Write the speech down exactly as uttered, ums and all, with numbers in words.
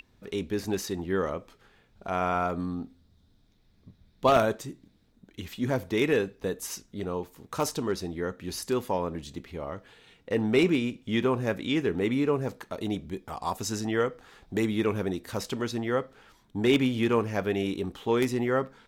a business in Europe. Um, but if you have data that's, you know, for customers in Europe, you still fall under G D P R. And maybe you don't have either. Maybe you don't have any offices in Europe. Maybe you don't have any customers in Europe. Maybe you don't have any employees in Europe,